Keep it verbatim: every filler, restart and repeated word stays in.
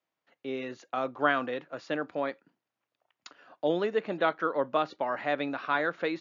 is uh, grounded, a center point. Only the conductor or bus bar having the higher phase